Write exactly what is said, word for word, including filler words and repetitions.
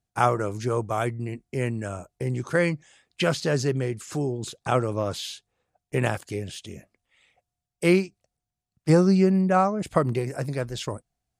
out of Joe Biden in in, uh, in Ukraine, just as they made fools out of us in Afghanistan. Eight billion dollars, pardon me, I think I have this wrong.